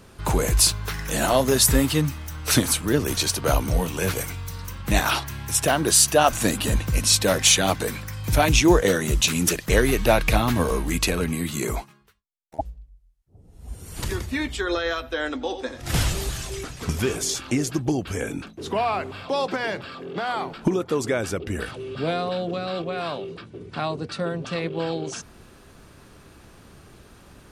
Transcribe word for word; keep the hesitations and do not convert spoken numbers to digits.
quits. And all this thinking, it's really just about more living. Now, it's time to stop thinking and start shopping. Find your Ariat jeans at ariat dot com or a retailer near you. Your future lay out there in the bullpen. This is the bullpen. Squad, bullpen, now. Who let those guys up here? Well, well, well. How the turntables...